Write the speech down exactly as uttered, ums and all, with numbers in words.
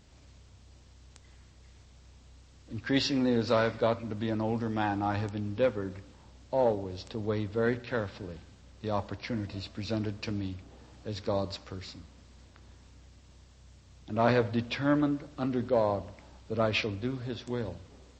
Increasingly, as I have gotten to be an older man, I have endeavored always to weigh very carefully the opportunities presented to me as God's person. And I have determined under God that I shall do His will